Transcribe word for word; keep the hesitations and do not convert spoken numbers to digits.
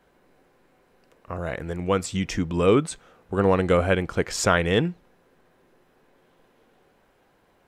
All right, and then once YouTube loads, we're going to want to go ahead and click sign in.